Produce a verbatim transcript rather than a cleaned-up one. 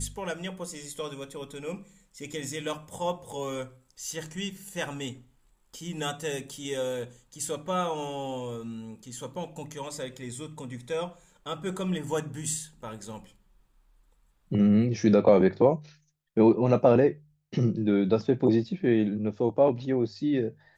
pour l'avenir pour ces histoires de voitures autonomes, c'est qu'elles aient leur propre euh, circuit fermé, qui n'inter- qui euh, qui soit pas en euh, qui soit pas en concurrence avec les autres conducteurs, un peu comme les voies de bus, par exemple. Mhm, je suis d'accord avec toi. Mais on on a parlé de- d'aspects positifs et il ne faut pas oublier aussi euh,